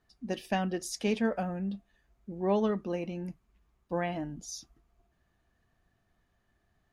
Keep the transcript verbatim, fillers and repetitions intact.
that founded skater-owned rollerblading brands.